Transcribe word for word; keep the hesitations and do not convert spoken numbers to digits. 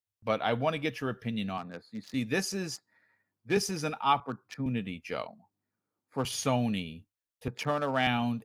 but I want to get your opinion on this. You see, this is this is an opportunity, Joe, for Sony to turn around